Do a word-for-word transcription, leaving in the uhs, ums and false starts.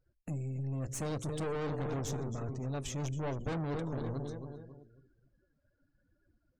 לייצר את אותו אור גדול שדיברתי עליו, שיש בו הרבה מאוד קולות.